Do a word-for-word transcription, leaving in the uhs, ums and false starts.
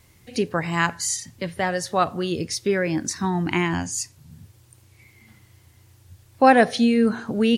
perhaps, if that is what we experience home as. What a few weeks